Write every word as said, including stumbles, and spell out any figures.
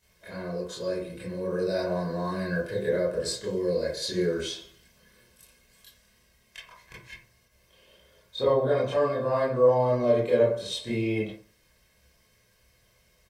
Kind of looks like you can order that online or pick it up at a store like Sears. So we're going to turn the grinder on, let it get up to speed.